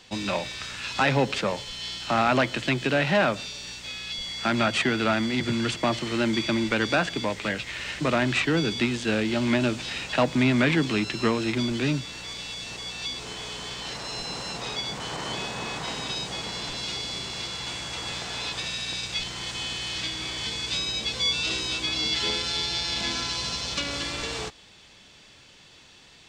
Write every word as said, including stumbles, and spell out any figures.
Oh, no. I hope so. Uh, I like to think that I have. I'm not sure that I'm even responsible for them becoming better basketball players, but I'm sure that these uh, young men have helped me immeasurably to grow as a human being.